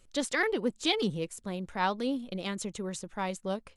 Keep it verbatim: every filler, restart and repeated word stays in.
Just earned it with Ginny, he explained proudly, in answer to her surprised look.